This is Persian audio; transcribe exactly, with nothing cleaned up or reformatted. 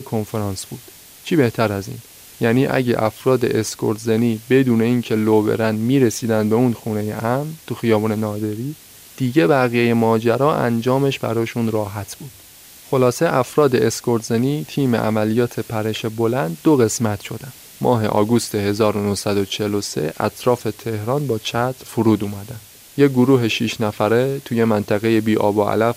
کنفرانس بود. چی بهتر از این؟ یعنی اگه افراد اسکورت زنی بدون اینکه لو برن میرسیدن به اون خونه امن تو خیابون نادری، دیگه بقیه ماجرا انجامش براشون راحت بود. خلاصه افراد اسکورت زنی تیم عملیات پرش بلند دو قسمت شدن. ماه آگوست هزار و نهصد و چهل و سه اطراف تهران با چتر فرود اومدن. یه گروه شش نفره توی منطقه بی آب و علف